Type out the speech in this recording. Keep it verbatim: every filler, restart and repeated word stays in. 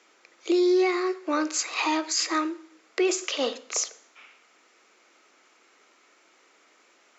Leah wants to have some biscuits.